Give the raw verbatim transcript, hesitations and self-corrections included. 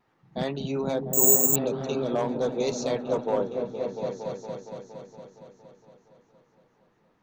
And you have told me nothing along the way, said the boy.